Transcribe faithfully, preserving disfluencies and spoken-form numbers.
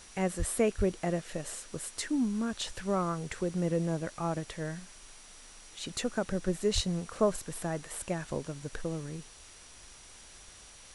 as the sacred edifice was too much thronged to admit another auditor. She took up her position close beside the scaffold of the pillory.